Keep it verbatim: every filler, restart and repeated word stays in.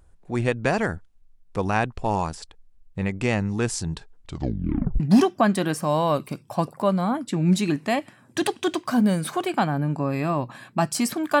We had better. The lad paused and again listened to the 무릎 관절에서 이렇게 걷거나 지금 움직일 때 뚜둑뚜둑하는 소리가 나는 거예요. 마치 손가락